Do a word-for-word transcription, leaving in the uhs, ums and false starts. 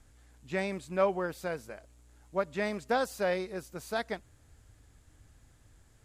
James nowhere says that. What James does say is the second